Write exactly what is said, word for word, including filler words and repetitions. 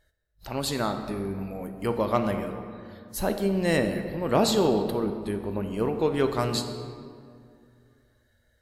楽しいなっていうのもよくわかんないけど、最近ね、このラジオを撮るっていうことに喜びを感じ